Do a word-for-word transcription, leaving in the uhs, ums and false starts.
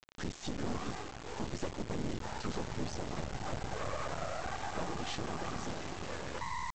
Préfilons pour vous accompagner toujours plus à votre chemin brisé.